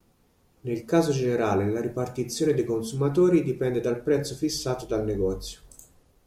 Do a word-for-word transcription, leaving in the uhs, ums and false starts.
Nel caso generale la ripartizione dei consumatori dipende dal prezzo fissato dal negozio.